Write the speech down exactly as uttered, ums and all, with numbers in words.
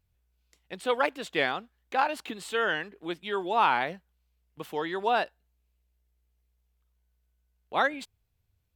And so write this down. God is concerned with your why before your what. Why are you